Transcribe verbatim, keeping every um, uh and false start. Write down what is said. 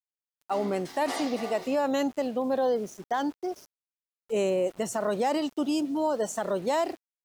aumentar significativamente el número de visitantes, eh, desarrollar el turismo, desarrollar